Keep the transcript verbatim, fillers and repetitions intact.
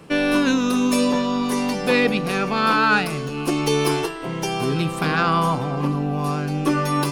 Ooh, baby, have I really found